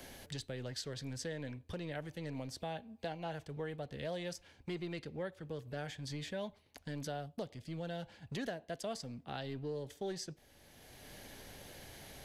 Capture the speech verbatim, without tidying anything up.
just by like sourcing this in and putting everything in one spot, not have to worry about the alias, maybe make it work for both Bash and Z Shell. And uh, look, if you want to do that, that's awesome. I will fully support